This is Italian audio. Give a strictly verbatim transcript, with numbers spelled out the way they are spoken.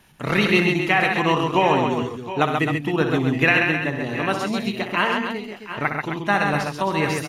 rivendicare con orgoglio l'avventura di un grande italiano, ma significa anche raccontare la storia